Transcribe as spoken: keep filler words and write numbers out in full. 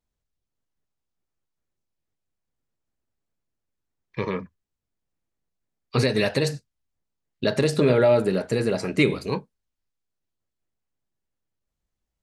Ajá. O sea, de la tres, la tres tú me hablabas de la tres de las antiguas, ¿no?